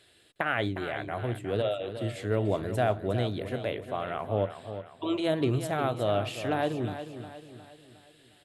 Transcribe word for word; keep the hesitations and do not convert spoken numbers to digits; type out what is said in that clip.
大一点，然后觉得其实我们在国内也是北方，然后冬天零下个十来度以